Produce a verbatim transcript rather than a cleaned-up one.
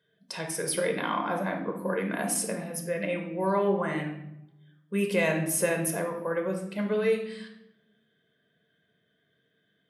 Texas right now as I'm recording this, and it has been a whirlwind weekend since I recorded with Kimberly.